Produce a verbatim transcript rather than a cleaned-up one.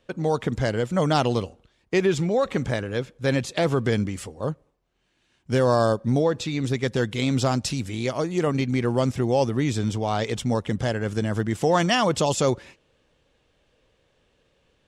but more competitive. No, not a little. It is more competitive than it's ever been before. There are more teams that get their games on T V. You don't need me to run through all the reasons why it's more competitive than ever before. And now it's also